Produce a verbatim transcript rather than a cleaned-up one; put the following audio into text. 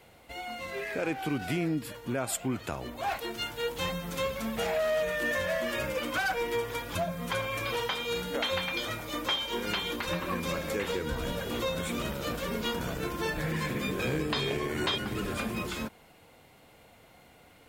care trudind le ascultau.